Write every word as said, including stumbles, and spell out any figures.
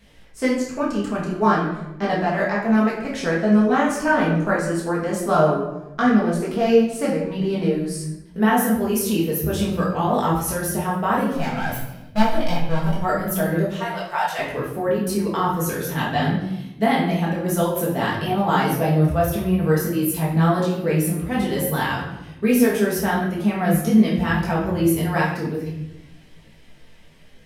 since twenty twenty-one, and a better economic picture than the last time prices were this low. I'm Melissa Kay, Civic Media News. The Madison Police Chief is pushing for all officers to have body cameras. Back in April, the department started a pilot project where forty-two officers had them. Then they had the results of that analyzed by Northwestern University's Technology, Race, and Prejudice Lab. Researchers found that the cameras didn't impact how police interacted with